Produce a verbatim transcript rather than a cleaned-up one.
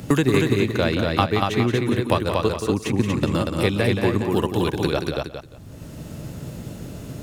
രേഖയ്ക്കായി അപേക്ഷയുടെ ഒരു പകർപ്പ് സൂക്ഷിക്കുന്നുണ്ടെന്ന് എല്ലായ്പ്പോഴും ഉറപ്പുവരുത്തുക.